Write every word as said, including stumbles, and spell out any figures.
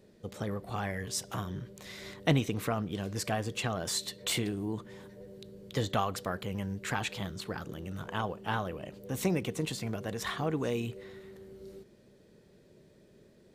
The play requires um, anything from, you know, this guy's a cellist to there's dogs barking and trash cans rattling in the alleyway. The thing that gets interesting about that is how do a